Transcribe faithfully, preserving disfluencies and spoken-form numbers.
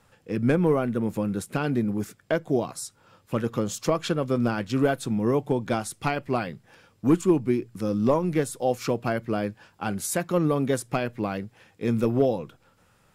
a memorandum of understanding with ECOWAS for the construction of the Nigeria to Morocco gas pipeline, which will be the longest offshore pipeline and second longest pipeline in the world.